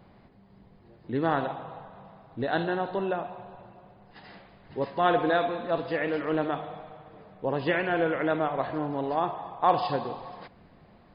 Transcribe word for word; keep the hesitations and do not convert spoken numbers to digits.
لماذا؟ لأننا طلاب، والطالب لا يرجع إلى العلماء، ورجعنا إلى العلماء رحمهم الله أرشدوا